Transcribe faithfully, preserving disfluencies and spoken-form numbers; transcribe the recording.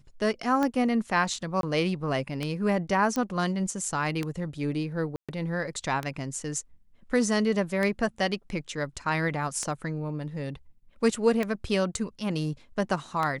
The elegant and fashionable Lady Blakeney, who had dazzled London society with her beauty, her wit, and her extravagances, presented a very pathetic picture of tired-out, suffering womanhood, which would have appealed to any but the heart